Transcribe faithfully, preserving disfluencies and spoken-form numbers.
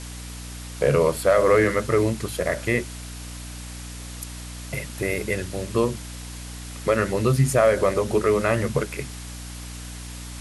Pero, o sea, bro, yo me pregunto, ¿será que este, el mundo, bueno, el mundo sí sabe cuándo ocurre un año, porque